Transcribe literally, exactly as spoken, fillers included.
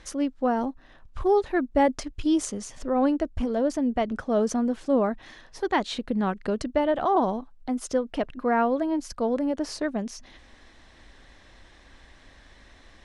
sleep well, pulled her bed to pieces, throwing the pillows and bedclothes on the floor so that she could not go to bed at all, and still kept growling and scolding at the servants,